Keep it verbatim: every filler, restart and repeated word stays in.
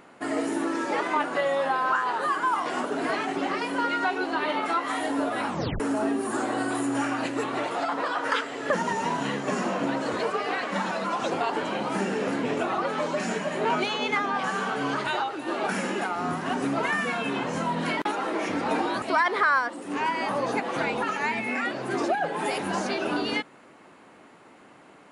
Du anhast. Also ich habe zwei.